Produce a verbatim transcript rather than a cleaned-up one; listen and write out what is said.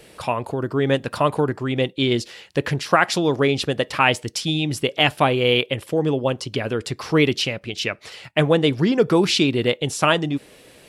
Concord Agreement. The Concord Agreement is the contractual arrangement that ties the teams, the F I A, and Formula One together to create a championship. And when they renegotiated it and signed the new